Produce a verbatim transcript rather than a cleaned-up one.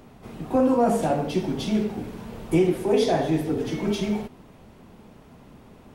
E quando lançaram o Tico Tico, ele foi chargista do Tico Tico,